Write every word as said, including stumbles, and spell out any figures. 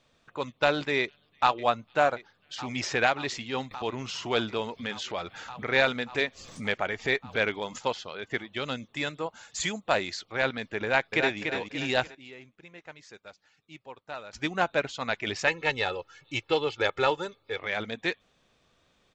con tal de aguantar su miserable sillón por un sueldo mensual. Realmente me parece vergonzoso. Es decir, yo no entiendo si un país realmente le da crédito y, hace, y imprime camisetas y portadas de una persona que les ha engañado y todos le aplauden, eh, realmente